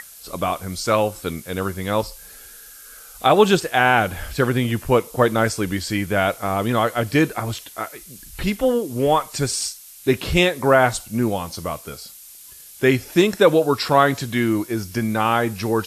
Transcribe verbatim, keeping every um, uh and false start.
about himself and, and everything else. I will just add to everything you put quite nicely, B C, that, um, you know, I, I did, I was, I, people want to, they can't grasp nuance about this. They think that what we're trying to do is deny George